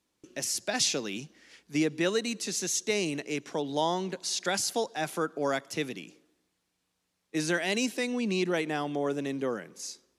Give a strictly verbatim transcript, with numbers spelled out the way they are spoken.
especially the ability to sustain a prolonged, stressful effort or activity. Is there anything we need right now more than endurance?